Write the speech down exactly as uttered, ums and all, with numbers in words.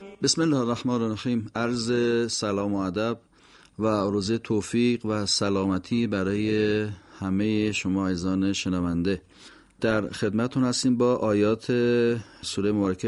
بسم الله الرحمن الرحیم. عرض سلام و ادب و آرزوی توفیق و سلامتی برای همه شما عزیزان شنونده. در خدمتتون هستیم با آیات سوره مبارکه